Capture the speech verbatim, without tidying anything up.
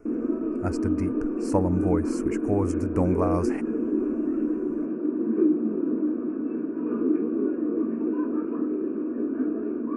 asked a deep, solemn voice which caused Danglars' head.